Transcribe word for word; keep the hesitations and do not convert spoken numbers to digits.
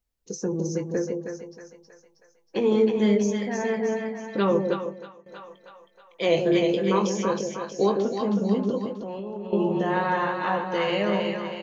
sessenta e sete. And this pronto. É, é, nossa, outro que é muito bom da Adele